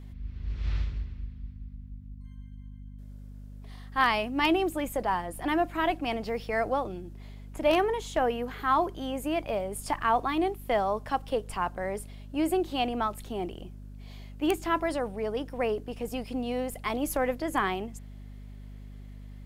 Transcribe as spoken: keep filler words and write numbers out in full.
Hi, my name's Lisa Dawes, and I'm a product manager here at Wilton. Today I'm going to show you how easy it is to outline and fill cupcake toppers using Candy Melts candy. These toppers are really great because you can use any sort of design.